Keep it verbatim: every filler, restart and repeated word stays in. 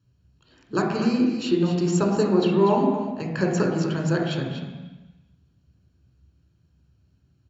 Luckily, she noticed something was wrong and cancelled his transaction.